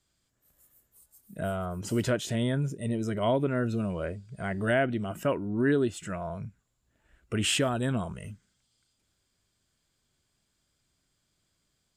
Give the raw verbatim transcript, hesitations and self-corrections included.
Um, so we touched hands, and it was like all the nerves went away. And I grabbed him. I felt really strong, but he shot in on me.